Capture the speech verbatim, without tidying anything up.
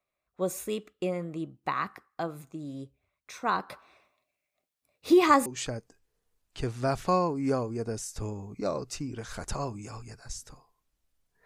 will sleep in the back of the truck. He has باشد که وفایی آید از تو یا تیر خطایی آید از تو.